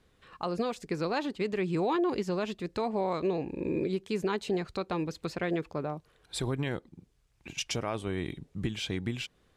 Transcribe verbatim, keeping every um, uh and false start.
Але, знову ж таки, залежить від регіону і залежить від того, ну, які значення хто там безпосередньо вкладав. Сьогодні щоразу і більше і більше